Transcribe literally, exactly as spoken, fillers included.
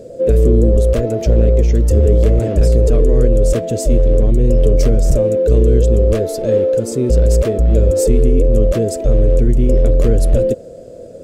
That food was bland, I'm trying to get straight to the yams. Packing top raw, no sip, just eat the ramen, don't trust. Solid colors, no whips, ayy, cutscenes I skip, yo. C D, no disc, I'm in three D, I'm crisp. Got the